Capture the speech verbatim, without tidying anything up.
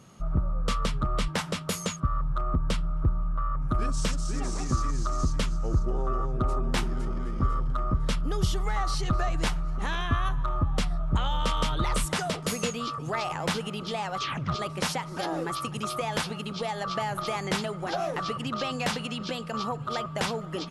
This is a world premiere. New Sherelle shit, baby. Huh? Oh, let's go. Riggedy row, riggedy blow, like a shotgun. My stickity style is riggedy well, I bounce down to no one. I biggity bang, I biggity bank, I'm hope like the Hogan.